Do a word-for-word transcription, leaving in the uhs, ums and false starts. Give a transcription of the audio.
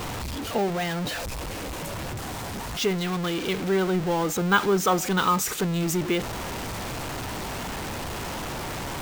all round. Genuinely, it really was. And that was, I was going to ask for Newsy Beth.